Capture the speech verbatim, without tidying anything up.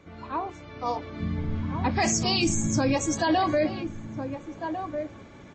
How? Oh. I pressed space, so I guess it's not over. So I guess it's not over.